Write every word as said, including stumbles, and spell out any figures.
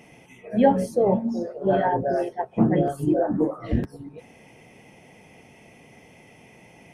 yo soko ntiyagwira ukayisiba